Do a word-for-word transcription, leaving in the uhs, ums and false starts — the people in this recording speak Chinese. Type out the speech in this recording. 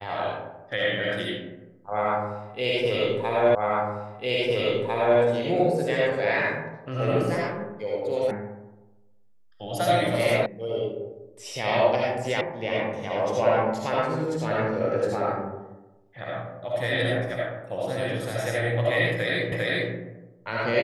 好，可以，没问题。好吧？A K 它的话，A K 它的题目是这样子的啊，头嗯上有座山，头上有山，上面有桥呃桥两条川，川就是川河的川好，OK，两条，头上有座山，下面 OK，可以，可以。，OK，